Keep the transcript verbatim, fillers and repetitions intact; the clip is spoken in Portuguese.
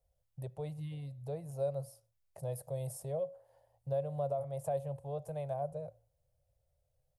Depois de dois anos que nós conheceu, nós não mandava mensagem um pro outro nem nada.